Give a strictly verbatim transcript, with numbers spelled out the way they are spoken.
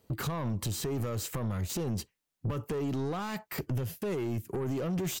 come to save us from our sins, but they lack the faith or the understanding